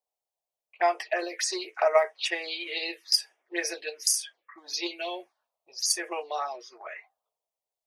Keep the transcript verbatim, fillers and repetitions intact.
Count Alexei Arakcheyev's residence, Gruzino, is several miles away.